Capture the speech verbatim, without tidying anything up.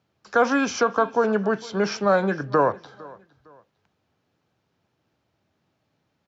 Скажи еще какой-нибудь смешной анекдот.